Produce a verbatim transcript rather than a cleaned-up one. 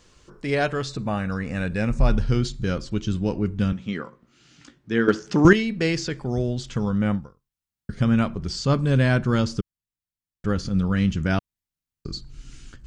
the address to binary and identify the host bits, which is what we've done here. There are three basic rules to remember. You're coming up with the subnet address, the address, and the range of values.